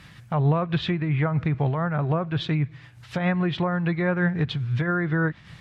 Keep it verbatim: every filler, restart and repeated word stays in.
I love to see these young people learn. I love to see families learn together. It's very, very